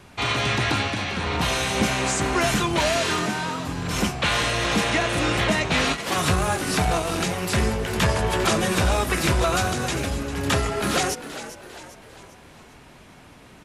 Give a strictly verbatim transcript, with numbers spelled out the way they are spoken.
Spread the word around. Guess who's back in? My heart is falling too. I'm in love with your body.